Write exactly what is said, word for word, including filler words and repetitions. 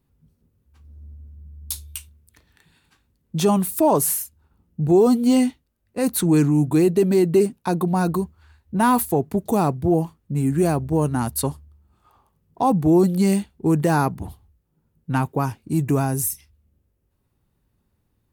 John Foss bụ onye etuwere ugo edemede agụmagụ n'afọ puku abụọ na iri abụọ na atọ. Ọ bụ onye odeabụ nakwa iduazị.